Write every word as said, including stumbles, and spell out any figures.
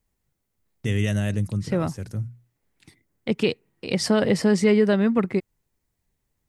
Deberían haberlo Se encontrado, va. ¿cierto? Es que eso, eso decía yo también porque